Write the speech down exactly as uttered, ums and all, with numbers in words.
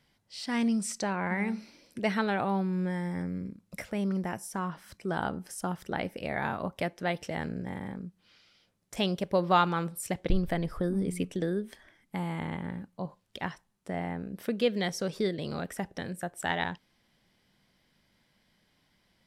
Shining Star. Mm. Det handlar om um, claiming that soft love, soft life era. Och att verkligen um, tänka på vad man släpper in för energi mm. i sitt liv. Uh, och att um, forgiveness och healing och acceptance. Att så här,